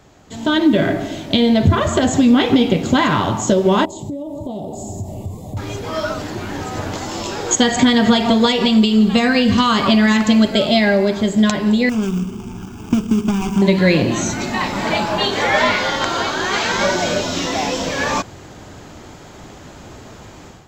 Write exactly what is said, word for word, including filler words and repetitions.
Thunder. And in the process, we might make a cloud. So watch real close. So that's kind of like the lightning being very hot, interacting with the air, which is not near fifty-five degrees.